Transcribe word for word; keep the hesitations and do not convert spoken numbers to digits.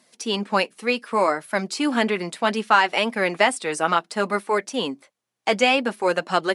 fifteen point three crore from two hundred twenty-five anchor investors on October fourteenth, a day before the public